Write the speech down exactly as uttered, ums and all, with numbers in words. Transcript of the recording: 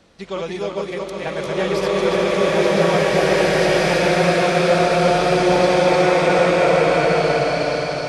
Chicos, lo digo porque la mercería que está